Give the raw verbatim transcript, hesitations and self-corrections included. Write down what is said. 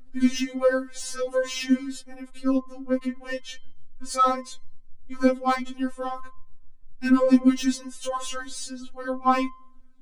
Did you wear silver shoes and have killed the wicked witch? Besides, you have white in your frock, and only witches and sorceresses wear white.